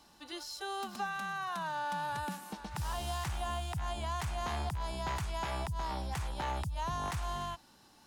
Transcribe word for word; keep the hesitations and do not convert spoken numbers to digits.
de chuva. Ai, ai, ai, ai, ai, ai, ai, ai, ai, ai, ai, ai.